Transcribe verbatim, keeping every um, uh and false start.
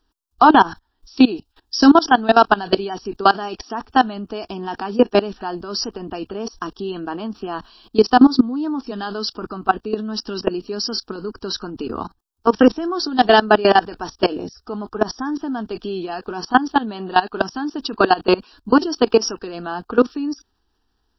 Hola, sí, somos la nueva panadería situada exactamente en la calle Pérez Galdós setenta y tres, aquí en Valencia, y estamos muy emocionados por compartir nuestros deliciosos productos contigo. Ofrecemos una gran variedad de pasteles, como croissants de mantequilla, croissants de almendra, croissants de chocolate, bollos de queso crema, cruffins,